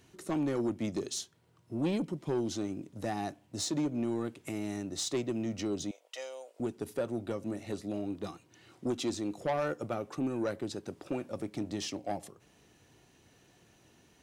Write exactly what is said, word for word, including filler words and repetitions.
Thumbnail would be this. We are proposing that the city of Newark and the state of New Jersey do what the federal government has long done, which is inquire about criminal records at the point of a conditional offer.